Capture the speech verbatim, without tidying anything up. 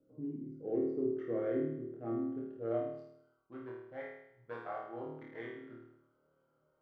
Company is also trying to come to terms with the fact that I won't be able to